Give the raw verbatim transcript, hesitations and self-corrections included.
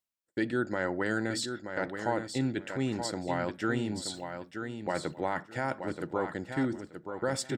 Figured my awareness Figured my got awareness caught in between some wild dreams, some wild dreams, while the black cat with the broken tooth rested